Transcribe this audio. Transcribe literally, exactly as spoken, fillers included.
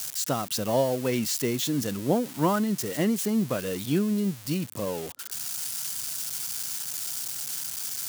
stops at all way stations, and won't run into anything but a Union Depot.